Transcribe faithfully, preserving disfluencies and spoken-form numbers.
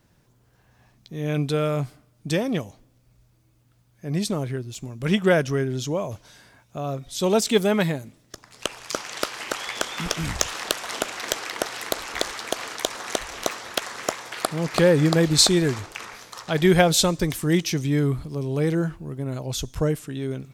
And uh, Daniel. And he's not here this morning, but he graduated as well. Uh, so let's give them a hand. Okay, you may be seated. I do have something for each of you a little later. We're going to also pray for you in